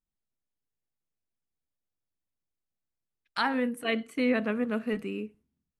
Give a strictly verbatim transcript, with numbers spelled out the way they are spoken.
I'm inside too, and I'm in a hoodie.